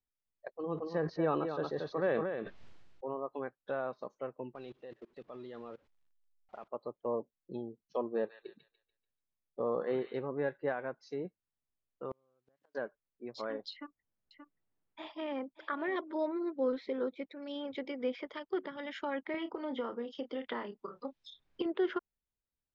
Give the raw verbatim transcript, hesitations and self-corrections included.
এখন হচ্ছে আর কি অনার্সটা শেষ করে কোনো রকম একটা সফটওয়্যার কোম্পানিতে ঢুকতে পারলেই আমার আপাতত উম, চলবে আর কি। তো এই এভাবে আর কি আগাচ্ছি। তো দেখা যাক কি আচ্ছা হয়। আচ্ছা আচ্ছা। হ্যাঁ, আমার আব্বু আম্মু বলছিল যে তুমি যদি দেশে থাকো তাহলে সরকারি কোনো জবের ক্ষেত্রে ট্রাই করো, কিন্তু